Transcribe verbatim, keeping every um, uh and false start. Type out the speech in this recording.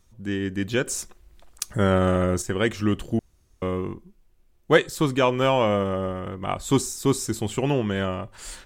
des, des Jets. Euh, c'est vrai que je le trouve... Euh... Ouais, Sauce Gardner, euh... bah, Sauce, Sauce c'est son surnom, mais... Euh...